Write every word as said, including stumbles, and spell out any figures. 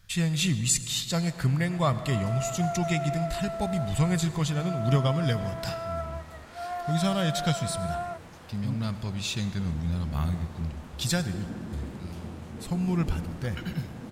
시행시 위스키 시장의 금냉과 함께 영수증 쪼개기 등 탈법이 무성해질 것이라는 우려감을 내보였다. 여기서 하나 예측할 수 있습니다. 김영란법이 시행되면 우리나라 망하겠군요. 기자들이 선물을 받을 때